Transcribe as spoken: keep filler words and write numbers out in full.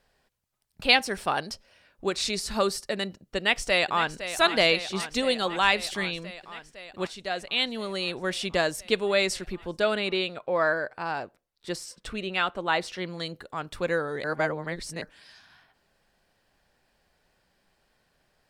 Cancer Fund, which she's host, and then the next day the on next day, Sunday, on, she's on, doing a live stream, which she does annually, where she does giveaways for people donating, or uh, just tweeting out the live stream link on Twitter or wherever.